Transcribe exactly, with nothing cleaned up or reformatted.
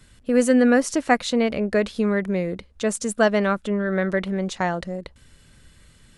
He was in the most affectionate and good-humored mood, just as Levin often remembered him in childhood.